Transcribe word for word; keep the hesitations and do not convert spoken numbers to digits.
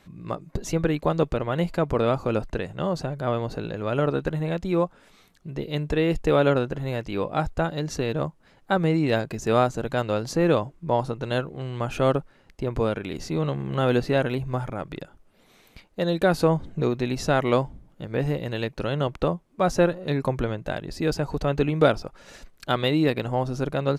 siempre y cuando permanezca por debajo de los tres, ¿no? O sea, acá vemos el, el valor de tres negativo, de, entre este valor de tres negativo hasta el cero, a medida que se va acercando al cero, vamos a tener un mayor tiempo de release, ¿sí? una, una velocidad de release más rápida. En el caso de utilizarlo, en vez de en electro en opto, va a ser el complementario, ¿sí? O sea, justamente lo inverso. A medida que nos vamos acercando al